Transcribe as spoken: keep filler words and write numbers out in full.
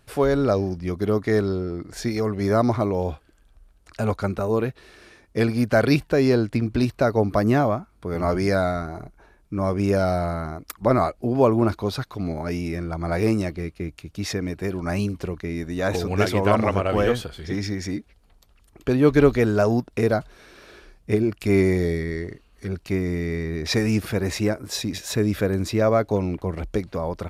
fue el audio. Creo que el, si olvidamos a los, a los cantadores, el guitarrista y el timplista acompañaba, porque no había... No había... Bueno, hubo algunas cosas como ahí en La Malagueña que, que, que quise meter una intro que ya eso... Como una eso guitarra maravillosa, sí. Sí, sí, sí. Pero yo creo que el laúd era el que, el que se, diferencia, se diferenciaba con, con respecto a otras